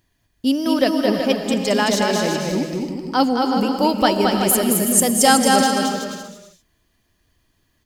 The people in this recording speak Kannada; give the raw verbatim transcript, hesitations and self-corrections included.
ಇನ್ನೂರಕ್ಕೂ ಹೆಚ್ಚು ಜಲಾಶಯಗಳಿದ್ದು ಅವು ವಿಕೋಪ ಎದುರಿಸಲು ಸಜ್ಜಾಗುವಷ್ಟು